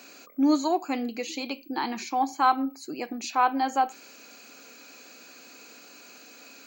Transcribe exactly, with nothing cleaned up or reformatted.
Nur so können die Geschädigten eine Chance haben, zu ihren Schadenersatz